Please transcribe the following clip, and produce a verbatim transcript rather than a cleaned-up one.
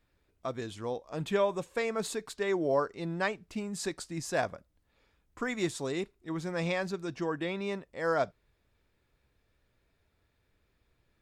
of Israel until the famous Six-Day War in nineteen sixty-seven. Previously, it was in the hands of the Jordanian Arab.